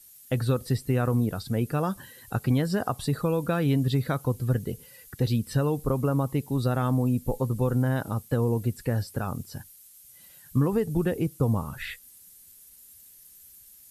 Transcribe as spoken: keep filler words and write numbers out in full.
exorcisty Jaromíra Smejkala a kněze a psychologa Jindřicha Kotvrdy, kteří celou problematiku zarámují po odborné a teologické stránce. Mluvit bude i Tomáš.